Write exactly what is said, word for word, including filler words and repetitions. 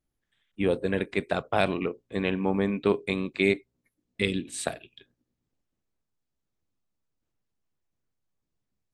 y va a tener que taparlo en el momento en que él salga.